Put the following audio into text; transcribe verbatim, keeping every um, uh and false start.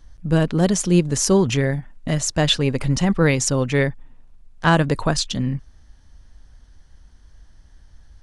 But let us leave the soldier, especially the contemporary soldier, out of the question.